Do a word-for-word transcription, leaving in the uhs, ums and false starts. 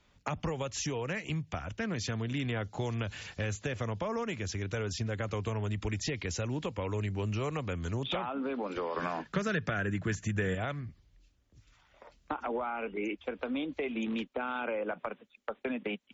approvazione in parte. Noi siamo in linea con eh, Stefano Paoloni, che è segretario del Sindacato Autonomo di Polizia, che saluto. Paoloni, buongiorno, benvenuto. Salve, buongiorno. Cosa le pare di quest'idea? Ah, guardi, certamente limitare la partecipazione dei